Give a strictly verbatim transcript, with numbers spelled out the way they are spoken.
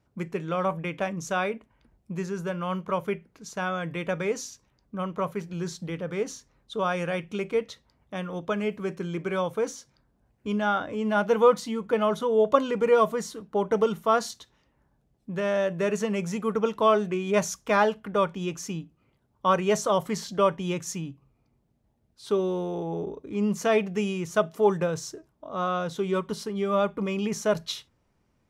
with a lot of data inside. This is the non-profit database, non-profit list database. So I right click it and open it with LibreOffice. In, a, in other words, you can also open LibreOffice Portable first. The, there is an executable called yescalc dot E X E or yesoffice dot E X E. So inside the subfolders, uh, so you have to you have to mainly search